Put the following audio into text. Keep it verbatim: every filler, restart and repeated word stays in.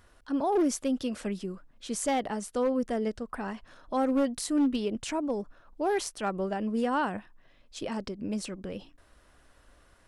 "I'm always thinking for you," she said as though with a little cry, "or we'd soon be in trouble, worse trouble than we are," she added miserably.